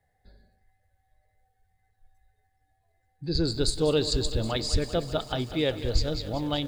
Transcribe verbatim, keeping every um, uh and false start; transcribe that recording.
This is the storage system. I set up the I P address as one ninety-eight